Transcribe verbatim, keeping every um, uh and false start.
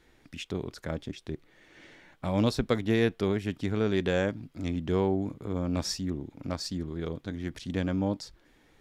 když to odskáčeš ty. A ono se pak děje to, že tihle lidé jdou na sílu, na sílu, jo, takže přijde nemoc,